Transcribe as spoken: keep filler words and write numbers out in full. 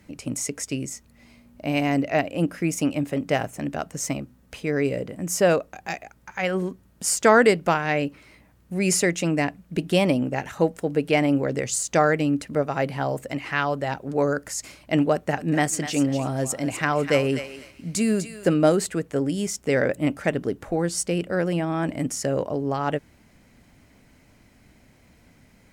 eighteen sixties, and uh, increasing infant death in about the same period. And so I, I started by researching that beginning, that hopeful beginning where they're starting to provide health and how that works and what that, that messaging, messaging was, was and how, and how they, they do, do the most with the least. They're an incredibly poor state early on, and so a lot of